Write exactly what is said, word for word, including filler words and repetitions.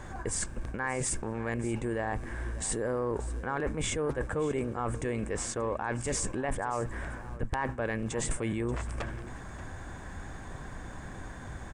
it's nice when we do that. So now let me show the coding of doing this. So I've just left out the back button just for you.